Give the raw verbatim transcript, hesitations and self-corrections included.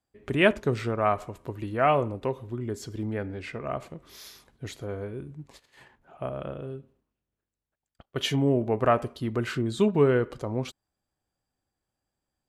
предков жирафов повлияло на то, как выглядят современные жирафы. Потому что э, почему у бобра такие большие зубы? Потому что